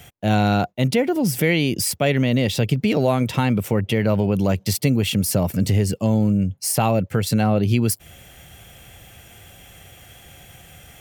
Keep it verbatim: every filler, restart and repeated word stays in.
Uh, and Daredevil's very Spider-Man-ish. Like, it'd be a long time before Daredevil would like distinguish himself into his own solid personality. He was